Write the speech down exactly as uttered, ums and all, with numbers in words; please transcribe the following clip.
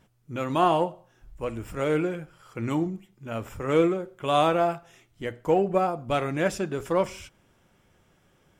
Normaal wordt de freule genoemd naar freule Clara Jacoba baronesse de Vros.